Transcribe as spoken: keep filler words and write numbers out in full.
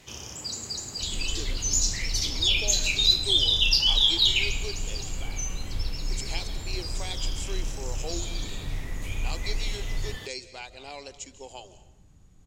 Free for a whole year. I'll give you your good days back and I'll let you go home.